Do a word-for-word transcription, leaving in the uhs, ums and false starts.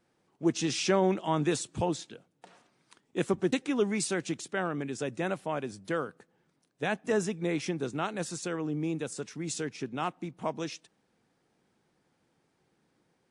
which is shown on this poster. If a particular research experiment is identified as D I R C, that designation does not necessarily mean that such research should not be published